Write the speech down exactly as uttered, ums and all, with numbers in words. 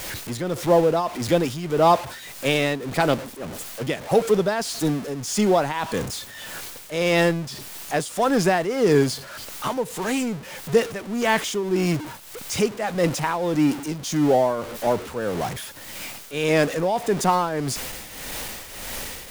He's going to throw it up. He's going to heave it up and, and kind of, you know, again, hope for the best and, and see what happens. And as fun as that is, I'm afraid that, that we actually take that mentality into our, our prayer life. And, and oftentimes,